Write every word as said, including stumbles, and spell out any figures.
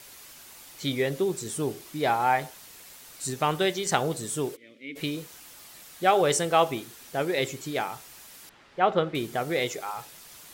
体圆度指数 B R I、脂肪堆积产物指数 L A P、腰围身高比 W H T R、腰臀比 W H R。